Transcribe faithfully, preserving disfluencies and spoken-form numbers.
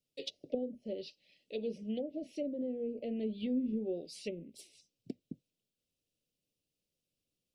John said it was not a seminary in the usual sense.